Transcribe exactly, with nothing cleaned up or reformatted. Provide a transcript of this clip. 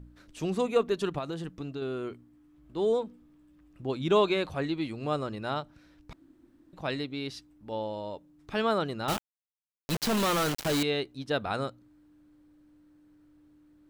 중소기업 대출을 받으실 분들도 뭐 일억에 관리비 육만 원이나 관리비 뭐 팔만 원이나 이천만 원 차이에 이자 만 원